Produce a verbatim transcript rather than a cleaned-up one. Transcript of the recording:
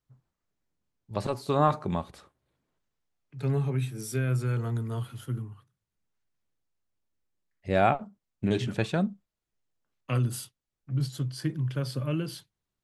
Was hast du danach gemacht? Danach habe ich sehr, sehr lange Nachhilfe gemacht. Ja? In welchen Ja, Fächern? alles. Bis zur zehnten Klasse alles.